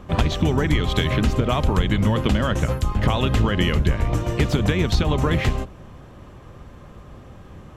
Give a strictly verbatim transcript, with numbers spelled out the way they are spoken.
High school radio stations that operate in North America. College Radio Day. It's a day of celebration.